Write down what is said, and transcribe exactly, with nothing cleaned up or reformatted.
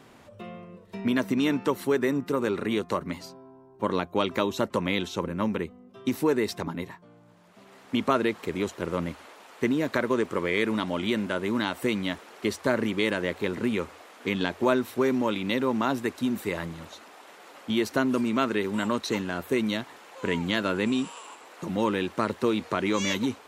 Mi nacimiento fue dentro del río Tormes, por la cual causa tomé el sobrenombre, y fue de esta manera. Mi padre, que Dios perdone, tenía cargo de proveer una molienda de una aceña que está a ribera de aquel río, en la cual fue molinero más de quince años. Y estando mi madre una noche en la aceña, preñada de mí, tomóle el parto y parióme allí.